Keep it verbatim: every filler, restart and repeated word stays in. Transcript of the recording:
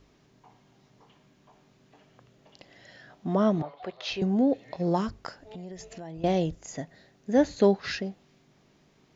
Мама, почему лак не растворяется? Засохший.